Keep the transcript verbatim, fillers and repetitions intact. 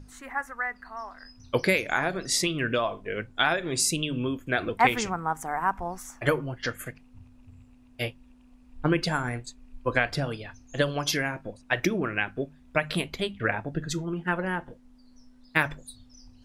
She has a red collar. Okay, I haven't seen your dog, dude. I haven't even seen you move from that location. Everyone loves our apples. I don't want your frick. Hey, how many times do I gotta tell you? I don't want your apples. I do want an apple, but I can't take your apple because you won't let me have an apple. Apples.